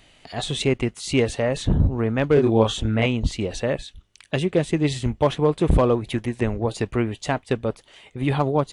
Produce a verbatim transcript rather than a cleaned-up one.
associated C S S. Remember, it was main C S S. As you can see, this is impossible to follow if you didn't watch the previous chapter, but if you have watched